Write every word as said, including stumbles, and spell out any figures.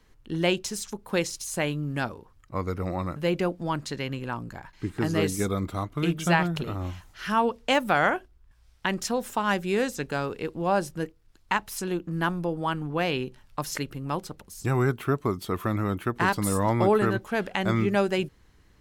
latest request saying no. Oh, they don't want it. They don't want it any longer. Because and they get on top of each other? Exactly. Oh. However, until five years ago, it was the absolute number one way of sleeping multiples. Yeah, we had triplets. A friend who had triplets, Abs- and they were all in the all crib. All in the crib. And, and, you know, they